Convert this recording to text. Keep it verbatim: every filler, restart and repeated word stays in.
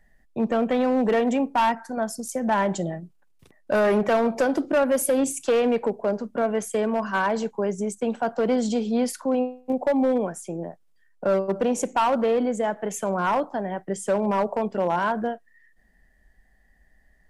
Então tem um grande impacto na sociedade, né? Uh, então, tanto para o A V C isquêmico quanto para o A V C hemorrágico, existem fatores de risco em comum, assim, né? Uh, o principal deles é a pressão alta, né? A pressão mal controlada,